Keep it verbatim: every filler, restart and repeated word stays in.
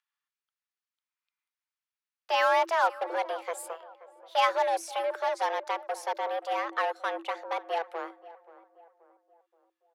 তেওঁৰ এটা অশুভ দিশ আছে, সেয়া হ'ল উচ্ছৃংখল জনতাক উচতনি দিয়া আৰু সন্ত্ৰাসবাদ বিয়পোৱা।